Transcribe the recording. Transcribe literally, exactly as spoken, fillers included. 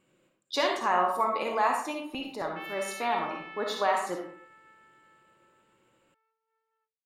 Gentile formed a lasting fiefdom for his family, which lasted